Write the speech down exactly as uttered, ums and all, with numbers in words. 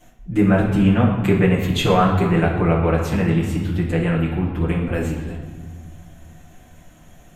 De Martino, che beneficiò anche della collaborazione dell'Istituto Italiano di Cultura in Brasile.